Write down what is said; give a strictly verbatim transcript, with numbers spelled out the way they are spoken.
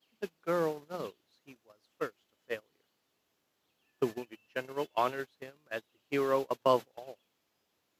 The girl knows he was first a failure. The wounded general honors him as the hero above all.